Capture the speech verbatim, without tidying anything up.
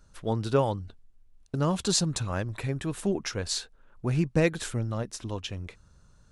wandered on, and after some time came to a fortress, where he begged for a night's lodging.